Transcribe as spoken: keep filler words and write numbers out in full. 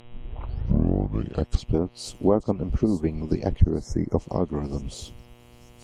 The experts work on improving the accuracy of algorithms.